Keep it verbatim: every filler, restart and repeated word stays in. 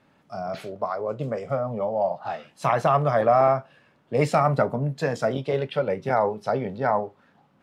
誒腐敗喎，啲味香咗喎。係曬衫都係啦，你啲衫就咁即係洗衣機拎出嚟之後洗完之後。